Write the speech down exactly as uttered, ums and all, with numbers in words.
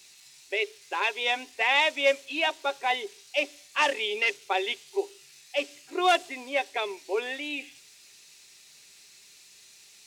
Betaviem, taviem, iapakal, es arinet paliku, es kruatinia kambolis.